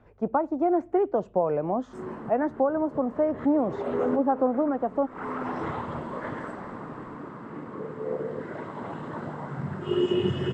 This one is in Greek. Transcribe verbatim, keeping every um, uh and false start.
Και υπάρχει και ένας τρίτος πόλεμος, ένας πόλεμος των fake news, που θα τον δούμε και αυτό.